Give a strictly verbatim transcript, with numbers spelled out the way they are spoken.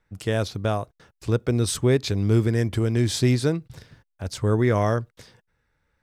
podcast about flipping the switch and moving into a new season. That's where we are.